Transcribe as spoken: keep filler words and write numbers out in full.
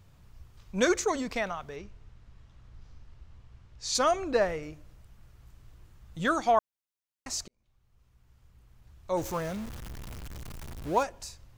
Neutral you cannot be. Someday, your heart is asking, oh friend, what